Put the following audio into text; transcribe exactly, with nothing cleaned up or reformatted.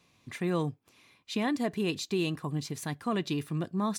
Montreal. She earned her PhD in cognitive psychology from McMaster